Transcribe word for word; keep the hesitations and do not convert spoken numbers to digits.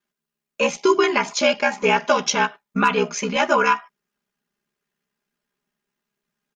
Estuvo en las checas de Atocha, María Auxiliadora,